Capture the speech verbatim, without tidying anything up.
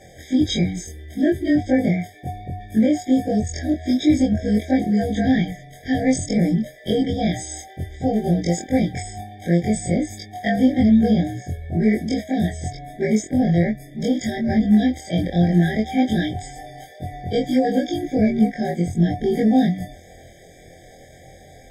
Features. Look no further. This vehicle's top features include front-wheel drive, power steering, A B S, four-wheel disc brakes, brake assist, aluminum wheels, rear defrost, rear spoiler, daytime running lights and automatic headlights. If you are looking for a new car, this might be the one.